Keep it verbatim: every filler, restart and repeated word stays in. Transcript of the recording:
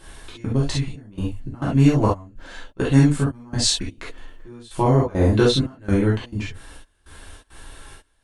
but to hear me, not me alone, but him for whom I speak, who is far away and does not know your danger.